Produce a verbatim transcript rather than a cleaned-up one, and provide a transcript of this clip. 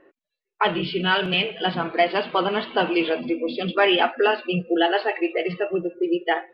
Addicionalment, les empreses poden establir retribucions variables vinculades a criteris de productivitat.